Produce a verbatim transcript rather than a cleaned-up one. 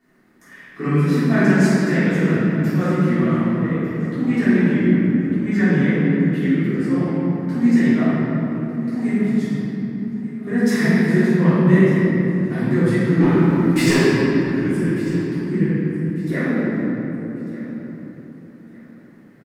그러면서 십팔 장 십구 장에서는 두 가지 비유가 나오는데 토기장의 비유, 토기장이의 그 비유를 들어서 토기장이가 토기를 비추는 그냥 잘 빚어진 것 같은데 난데없이 그 빚어진 그릇을 빚어진 토기를 깨우는